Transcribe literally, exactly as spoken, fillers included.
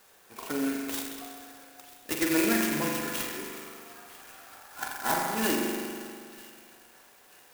Like in the next month or two, I'm really